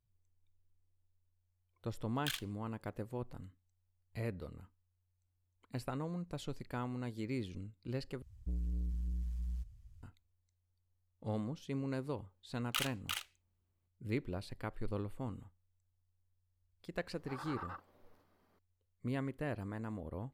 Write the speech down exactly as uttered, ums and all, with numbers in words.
Το στομάχι μου ανακατευόταν, έντονα. Αισθανόμουν τα σωθικά μου να γυρίζουν, λες και... Όμως ήμουν εδώ, σε ένα τρένο, δίπλα σε κάποιο δολοφόνο. Κοίταξα τριγύρω. Μία μητέρα με ένα μωρό